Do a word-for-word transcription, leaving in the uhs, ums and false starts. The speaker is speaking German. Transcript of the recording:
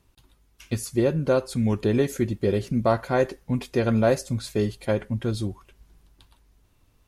Es werden dazu Modelle für die Berechenbarkeit und deren Leistungsfähigkeit untersucht.